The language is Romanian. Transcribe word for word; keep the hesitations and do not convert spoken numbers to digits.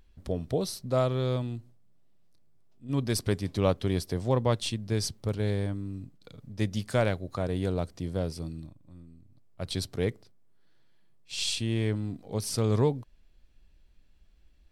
pompos, dar nu despre titulatură este vorba, ci despre dedicarea cu care el activează în, în acest proiect și o să-l rog